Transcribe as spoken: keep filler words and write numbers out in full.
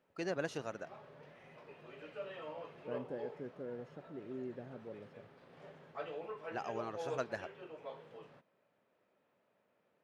وكده بلاش الغردقه. فانت ترشح لي ايه، دهب ولا شرم؟ لا هو انا ارشح لك دهب.